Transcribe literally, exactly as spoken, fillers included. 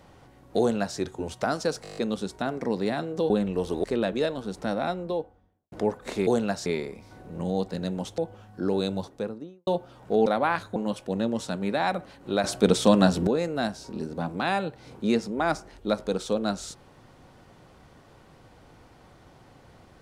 o en las circunstancias que nos están rodeando, o en los que la vida nos está dando, porque o en las que no tenemos todo, lo hemos perdido, o trabajo, nos ponemos a mirar, las personas buenas les va mal, y es más, las personas